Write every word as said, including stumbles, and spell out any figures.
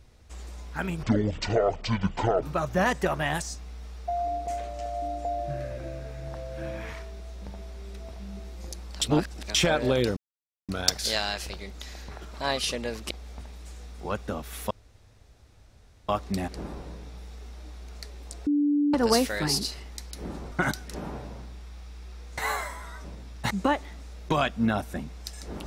I mean... Don't talk to the cop. About that, dumbass. We'll chat later, Max. Yeah, I figured. I should have... What the fuck? Fuck now. Get away, Frank. But... But nothing.